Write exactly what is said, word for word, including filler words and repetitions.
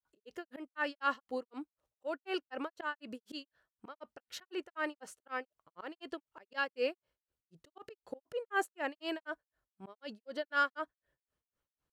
एकघण्टायाः पूर्वं होटेल्कर्मचारिभिः मम प्रक्षालितानि वस्त्राणि आनेतुम् अयाचे, इतोऽपि कोपि नास्ति। अनेन मम योजनाः